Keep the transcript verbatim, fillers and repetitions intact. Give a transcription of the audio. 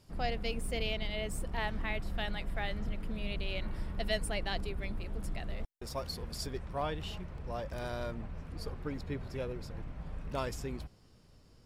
Quite a big city, and it is um, hard to find like friends and a community, and events like that do bring people together. It's like sort of a civic pride issue, like um, it sort of brings people together. It's like nice things.